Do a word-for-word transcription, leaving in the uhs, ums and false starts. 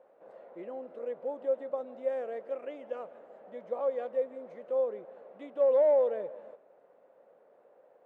In un tripudio di bandiere, grida di gioia dei vincitori, di dolore